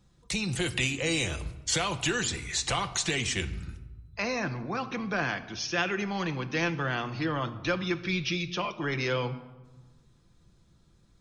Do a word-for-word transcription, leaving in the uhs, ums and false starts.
fourteen fifty A M, South Jersey's talk station. And welcome back to Saturday Morning with Dan Brown here on W P G Talk Radio.